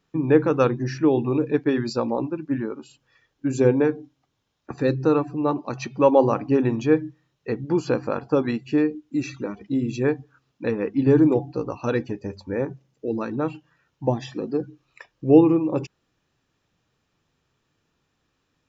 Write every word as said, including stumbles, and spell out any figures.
ne kadar güçlü olduğunu epey bir zamandır biliyoruz. Üzerine Fed tarafından açıklamalar gelince e, bu sefer tabii ki işler iyice e, ileri noktada hareket etmeye olaylar başladı. Waller'ın